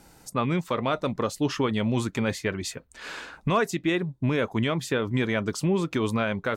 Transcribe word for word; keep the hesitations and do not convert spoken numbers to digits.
основным форматом прослушивания музыки на сервисе. Ну а теперь мы окунемся в мир Яндекс.Музыки, узнаем, как